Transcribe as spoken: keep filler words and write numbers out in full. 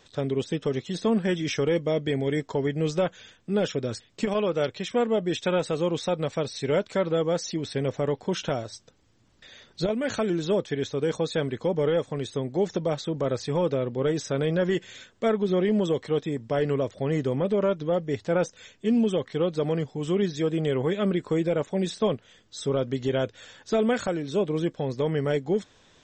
تندرستی تاجیکستان هیچ اشاره به بیماری کووید نوزده نشده است که حالا در کشور به بیشتر از هزار و صد نفر سیرایت کرده و سی و سه نفر را کشته است. زلمه خلیلزاد فرستاده خاص امریکا برای افغانستان گفت بحث و بررسی ها درباره سنه نوی برگزاری مذاکرات بین الافغانی ادامه دارد و بهتر است این مذاکرات زمان حضور زیادی نیروهای امریکایی در افغانستان صورت بگیرد. زلمه خلیلزاد روز پانزدهم می گفت